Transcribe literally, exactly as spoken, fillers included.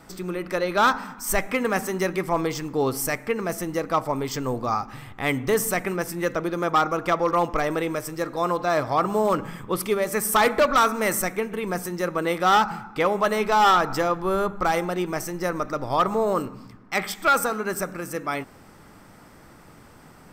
Stimulate करेगा second messenger के formation को, सेकंड मैसेंजर का फॉर्मेशन होगा। एंड दिस सेकंड मैसेंजर, तभी तो मैं बार बार क्या बोल रहा हूं, प्राइमरी मैसेंजर कौन होता है, हार्मोन। उसकी वजह से साइटोप्लाज्म में सेकेंडरी मैसेंजर बनेगा। क्यों बनेगा, जब प्राइमरी मैसेंजर मतलब हार्मोन एक्स्ट्रा सेलुलर रिसेप्टर से बाइंड